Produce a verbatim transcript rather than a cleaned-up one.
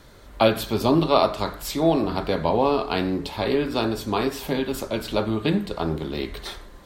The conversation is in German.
Als besondere Attraktion hat der Bauer einen Teil seines Maisfeldes als Labyrinth angelegt.